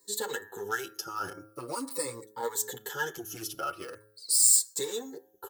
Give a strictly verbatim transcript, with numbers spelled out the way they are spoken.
Just having a great time. The one thing I was con- kind of confused about here, Sting